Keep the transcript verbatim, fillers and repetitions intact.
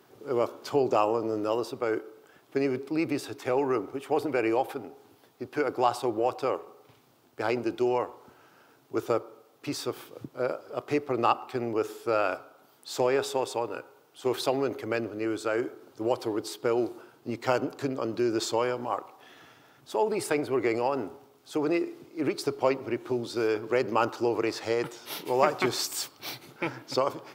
I told Alan and others about when he would leave his hotel room, which wasn't very often, he'd put a glass of water behind the door with a piece of, uh, a paper napkin with uh, soya sauce on it. So if someone came in when he was out, the water would spill, and you couldn't, couldn't undo the soya mark. So all these things were going on. So when he, he reached the point where he pulls the red mantle over his head, well, that just sort of,